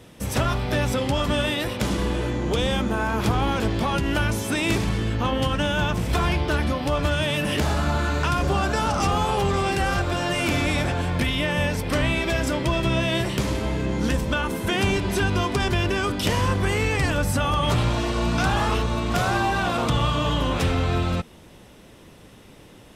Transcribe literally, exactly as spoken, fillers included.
Tough as a woman, wear my heart upon my sleeve. I wanna fight like a woman. I wanna own what I believe. Be as brave as a woman. Lift my faith to the women who carry us on. Oh, oh.